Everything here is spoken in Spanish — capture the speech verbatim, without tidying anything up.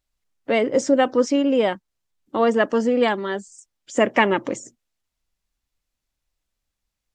Pues, es una posibilidad, o es la posibilidad más cercana, pues.